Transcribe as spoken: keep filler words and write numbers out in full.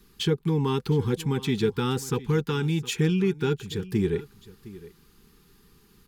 શિક્ષકનું માથું હચમચી જતાં સફળતાની છેલ્લી તક જતી રહી.